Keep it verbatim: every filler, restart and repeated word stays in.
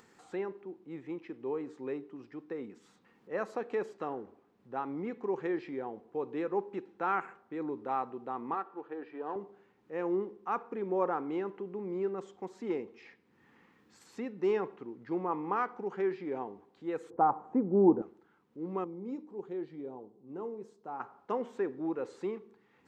cento e vinte e dois leitos de U T Is. Essa questão da microrregião poder optar pelo dado da macrorregião é um aprimoramento do Minas Consciente. Se dentro de uma macrorregião que está segura, uma microrregião não está tão segura assim,